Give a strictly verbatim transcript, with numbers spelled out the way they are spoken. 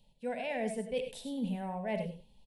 Your air is a bit keen here already.